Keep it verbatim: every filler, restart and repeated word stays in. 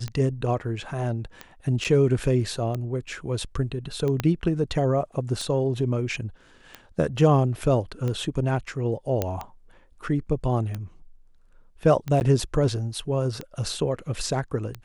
dead daughter's hand, and showed a face on which was printed so deeply the terror of the soul's emotion that John felt a supernatural awe creep upon him, felt that his presence was a sort of sacrilege,